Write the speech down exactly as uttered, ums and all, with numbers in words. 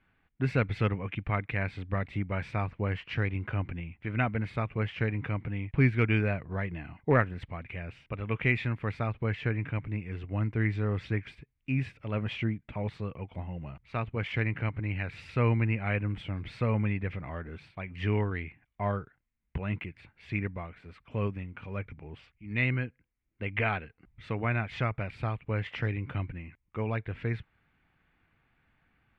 This episode of Okie Podcast is brought to you by Southwest Trading Company. If you've not been to Southwest Trading Company, please go do that right now or after this podcast. But the location for Southwest Trading Company is one three zero six East eleventh Street, Tulsa, Oklahoma. Southwest Trading Company has so many items from so many different artists, like jewelry, art, blankets, cedar boxes, clothing, collectibles. You name it, they got it. So why not shop at Southwest Trading Company? Go like the Facebook